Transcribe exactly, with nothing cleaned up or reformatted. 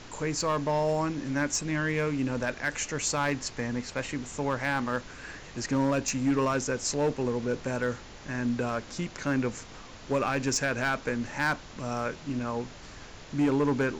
Quasar Ball in, in that scenario, you know, that extra side spin, especially with Thor Hammer, is going to let you utilize that slope a little bit better and uh, keep kind of what I just had happen, hap, uh, you know, be a little bit